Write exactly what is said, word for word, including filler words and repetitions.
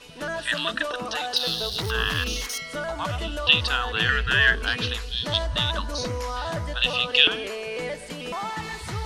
You can look at the dates, and on detail there, and they're actually needles. But if you go